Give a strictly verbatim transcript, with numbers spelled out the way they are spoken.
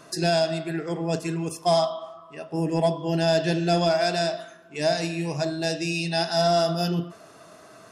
الإسلام بالعروة الوثقى. يقول ربنا جل وعلا: يا أيها الذين آمنوا